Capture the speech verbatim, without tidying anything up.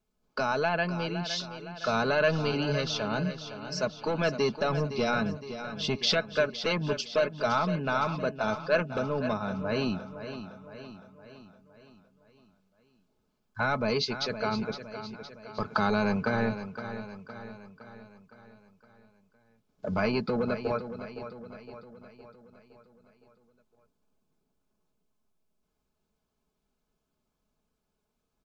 काला रंग मेरी काला रंग मेरी है शान, सबको मैं देता हूँ ज्ञान। शिक्षक करते मुझ पर काम, नाम बताकर बनो महान। भाई हाँ भाई, शिक्षक काम करते और काला रंग का है भाई। ये तो मतलब बहुत